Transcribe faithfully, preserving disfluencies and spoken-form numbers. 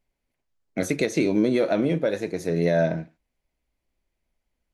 Así que sí, un millo- a mí me parece que sería